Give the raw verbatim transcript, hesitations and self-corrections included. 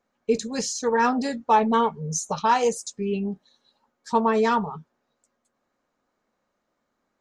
It was surrounded by mountains, the highest being Komayama.